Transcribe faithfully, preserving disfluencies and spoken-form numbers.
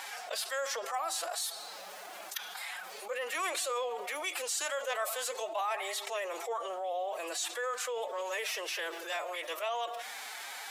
a spiritual process. But in doing so, do we consider that our physical bodies play an important role in the spiritual relationship that we develop